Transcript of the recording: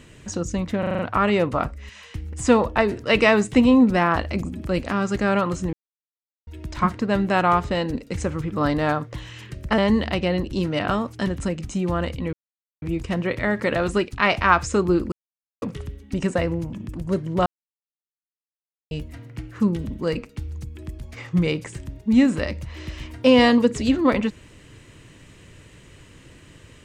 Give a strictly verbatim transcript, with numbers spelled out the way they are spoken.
listening to an audiobook. So I like I was thinking that like I was like, oh, I don't listen to talk to them that often, except for people I know. And then I get an email and it's like, do you want to interview Kendra Erickwit? I was like, I absolutely do, because I would love who like makes music. And what's even more interesting